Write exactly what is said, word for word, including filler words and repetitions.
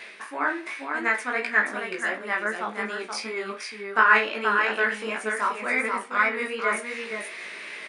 Form, form, and that's what I currently use. I've never felt the need to buy any other fancy software because iMovie does